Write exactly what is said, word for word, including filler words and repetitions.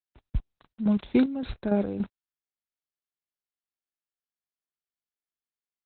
мультфильмы старые